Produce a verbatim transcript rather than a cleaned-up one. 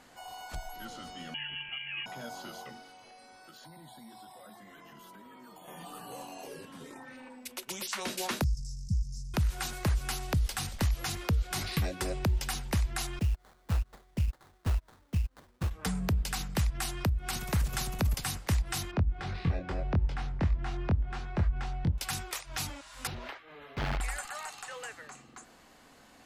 This is the cast system. The C D C is advising that you stay in your home. We shall walk.